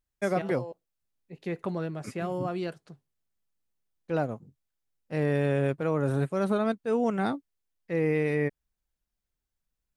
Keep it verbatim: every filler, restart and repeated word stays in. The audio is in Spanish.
Ya cambió, es que es como demasiado abierto. claro. Eh, pero bueno, si fuera solamente una, eh,